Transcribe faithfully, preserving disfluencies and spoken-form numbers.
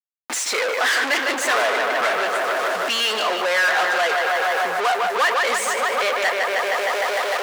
too. And so being aware of like what what is it that